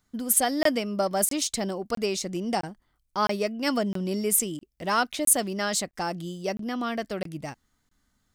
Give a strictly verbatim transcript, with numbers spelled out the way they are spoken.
ದು ಸಲ್ಲದೆಂಬ ವಸಿಷ್ಠನ ಉಪದೇಶದಿಂದ ಆ ಯಜ್ಞವನ್ನು ನಿಲ್ಲಿಸಿ ರಾಕ್ಷಸ ವಿನಾಶಕ್ಕಾಗಿ ಯಜ್ಞ ಮಾಡತೊಡಗಿದ.